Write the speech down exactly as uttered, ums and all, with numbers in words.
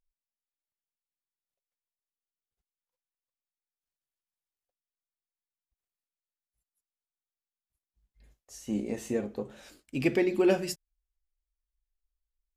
Sí, es cierto. ¿Y qué película has visto?